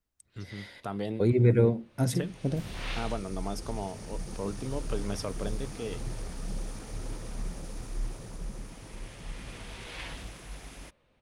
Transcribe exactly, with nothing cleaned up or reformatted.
Ujú. También, Oye, pero... Ah, sí, ¿sí? cuéntame. Ah, bueno, nomás como o- por último, pues me sorprende que,